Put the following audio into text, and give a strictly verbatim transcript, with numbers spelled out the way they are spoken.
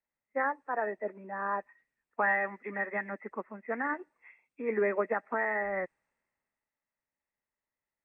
para determinar pues un primer diagnóstico funcional y luego ya pues